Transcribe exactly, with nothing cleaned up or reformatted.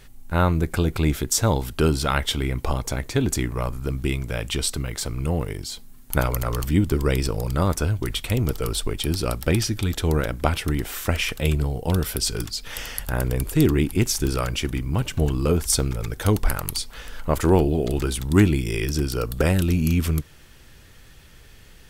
And the click leaf itself does actually impart tactility rather than being there just to make some noise. Now, when I reviewed the Razer Ornata, which came with those switches, I basically tore out a battery of fresh anal orifices, and in theory, its design should be much more loathsome than the Copam's. After all, all this really is is a barely even